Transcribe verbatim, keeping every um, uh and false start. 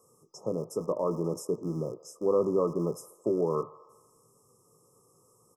tenets of the arguments that he makes? What are the arguments for